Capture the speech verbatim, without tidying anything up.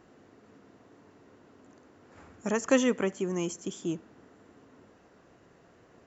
расскажи противные стихи